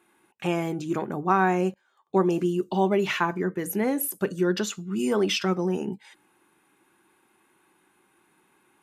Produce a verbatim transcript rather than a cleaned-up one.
and you don't know why, or maybe you already have your business, but you're just really struggling